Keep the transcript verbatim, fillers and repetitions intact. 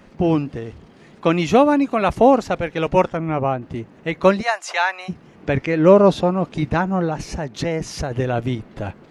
punte, con i giovani con la forza perché lo portano avanti e con gli anziani perché loro sono chi danno la saggezza della vita.